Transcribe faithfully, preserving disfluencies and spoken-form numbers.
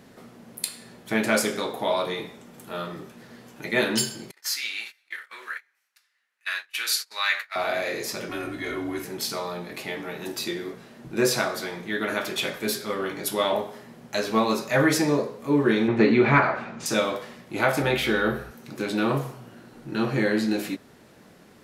Fantastic build quality. Um, and again, you can see your O-ring. And just like I said a minute ago with installing a camera into this housing, you're going to have to check this O-ring as well, as well as every single O-ring that you have. So you have to make sure that there's no, no hairs, and if you